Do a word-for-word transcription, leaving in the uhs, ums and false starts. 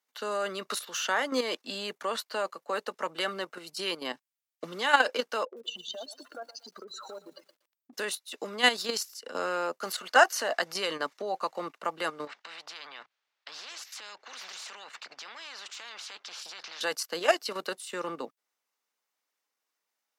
непослушание и просто какое-то проблемное поведение. У меня это очень часто в практике происходит. То есть у меня есть э, консультация отдельно по какому-то проблемному поведению. Есть э, курс дрессировки, где мы изучаем всякие сидеть, лежать, стоять и вот эту всю ерунду.